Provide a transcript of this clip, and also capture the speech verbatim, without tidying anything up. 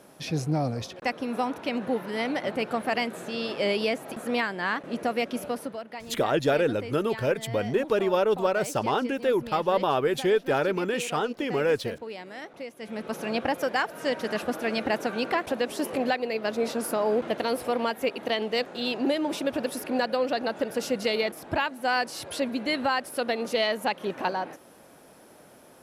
się znaleźć. Takim wątkiem głównym tej konferencji jest zmiana i to w jaki sposób organizacja. કાલ જ્યારે લગ્નનો ખર્ચ બંને પરિવારો દ્વારા સમાન રીતે ઉઠાવવામાં આવે છે ત્યારે મને શાંતિ મળે છે. Czy jesteśmy po stronie pracodawcy, czy też po stronie pracownika? Przede wszystkim dla mnie najważniejsze są te transformacje i trendy i my musimy przede wszystkim nadążać nad tym, co się dzieje, sprawdzać, przewidywać, co będzie za kilka lat.